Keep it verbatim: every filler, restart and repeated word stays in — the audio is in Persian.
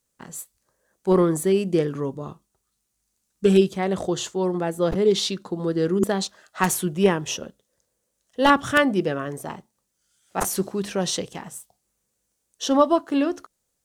است. برنزه‌ای دلربا. به هیکل خوشفرم و ظاهر شیک و مدروزش حسودیم شد. لبخندی به من زد و سکوت را شکست. شما با کلود